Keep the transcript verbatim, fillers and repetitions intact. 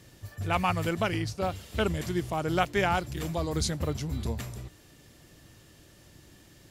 La mano del barista permette di fare latte art, che è un valore sempre aggiunto.